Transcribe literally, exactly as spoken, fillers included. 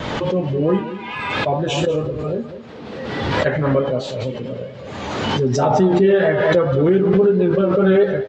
তো বই পাবলিশ করার ব্যাপারে এক নম্বর কাজটা হতে পারে। জাতিকে একটা বইয়ের উপরে নির্ভর করে